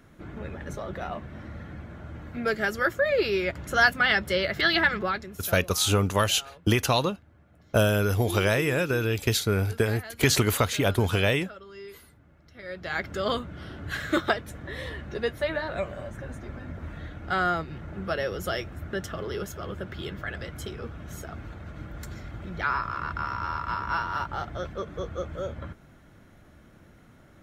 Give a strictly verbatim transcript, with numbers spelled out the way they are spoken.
we might as well go. Because we're free. So that's my update. I feel like I haven't vlogged in so Het feit dat ze zo'n dwarslid hadden. Uh, de Hongarije, hè? De, de, christen, de christelijke fractie uit Hongarije. Totally pterodactyl. What? Did it say that? I don't know. That's kind of stupid. Um, but it was like, the totally was spelled with a P in front of it too. So, yeah.